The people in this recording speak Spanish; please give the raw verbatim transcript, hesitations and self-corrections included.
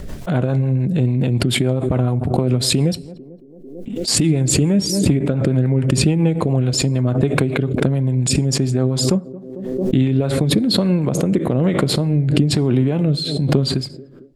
ahora en, en, en tu ciudad para un poco de los cines. Sigue en cines, sigue tanto en el Multicine como en la Cinemateca y creo que también en Cine seis de agosto. Y las funciones son bastante económicas, son quince bolivianos, entonces